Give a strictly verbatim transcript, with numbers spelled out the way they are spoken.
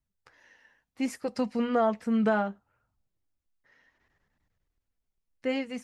Disko topunun altında. Dev